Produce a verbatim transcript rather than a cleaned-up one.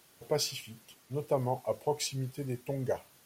Pacifique, notamment à proximité des Tonga.